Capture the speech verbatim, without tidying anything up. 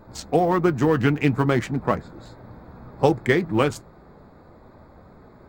or the Georgian information crisis. Hopegate less